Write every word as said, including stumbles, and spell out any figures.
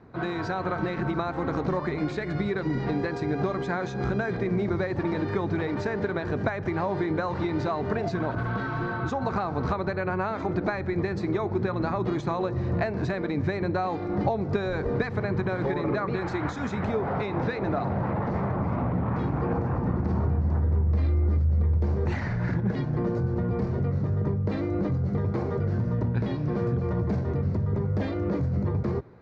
De zaterdag negentien maart wordt er getrokken in Seksbieren in Densingen Dorpshuis, geneukt in Nieuwe Wetering in het Cultureel Centrum en gepijpt in Hoven in België in zaal Prinsenhof. Zondagavond gaan we naar Den Haag om te pijpen in Dancing Joke Hotel in de Houtrusthallen en zijn we in Veenendaal om te beffen en te neuken in Down Dancing Suzy Q in Veenendaal.